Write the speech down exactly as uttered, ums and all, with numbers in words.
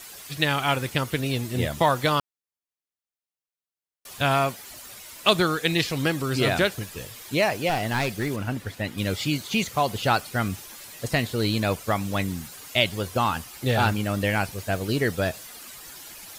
He's now out of the company and, and yeah. far gone. Uh, other initial members yeah. of Judgment Day. Yeah, yeah, and I agree one hundred percent. You know, she's she's called the shots from essentially, you know, from when Edge was gone. Yeah. Um, you know, and they're not supposed to have a leader, but